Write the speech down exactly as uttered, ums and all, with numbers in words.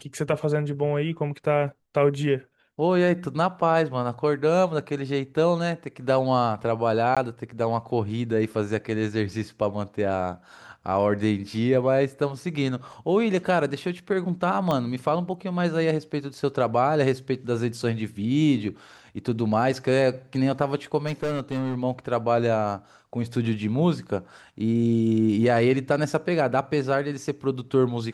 que que você tá fazendo de bom aí? Como que tá, tá o dia? Oi, aí, tudo na paz, mano. Acordamos daquele jeitão, né? Tem que dar uma trabalhada, tem que dar uma corrida aí, fazer aquele exercício pra manter a, a ordem em dia, mas estamos seguindo. Ô, William, cara, deixa eu te perguntar, mano. Me fala um pouquinho mais aí a respeito do seu trabalho, a respeito das edições de vídeo e tudo mais, que é que nem eu tava te comentando. Eu tenho um irmão que trabalha com estúdio de música e, e aí ele tá nessa pegada. Apesar de ele ser produtor musical,